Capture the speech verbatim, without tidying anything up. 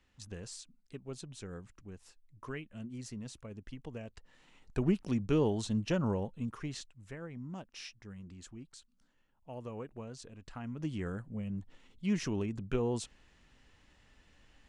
This, it was observed with great uneasiness by the people that the weekly bills in general increased very much during these weeks, although it was at a time of the year when usually the bills